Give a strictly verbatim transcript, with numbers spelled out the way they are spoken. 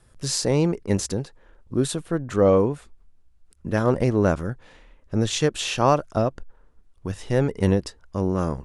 The same instant, Lucifer drove down a lever, and the ship shot up with him in it alone.